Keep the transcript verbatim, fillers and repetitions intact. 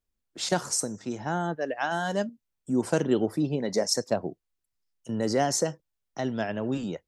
شخص في هذا العالم يفرغ فيه نجاسته، النجاسة المعنوية